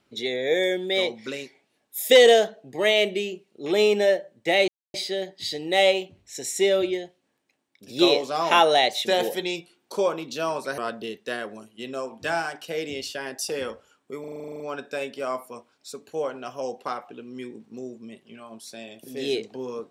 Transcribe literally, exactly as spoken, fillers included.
You hear me? Don't blink. Fitta, Brandy, Lena, Daisha, Shanae, Cecilia. It yeah, goes on. Holla at you, Stephanie, boy. Courtney Jones. I did that one. You know, Don, Katie, and Chantel. We want to thank y'all for supporting the whole popular mu movement. You know what I'm saying? Facebook. Yeah.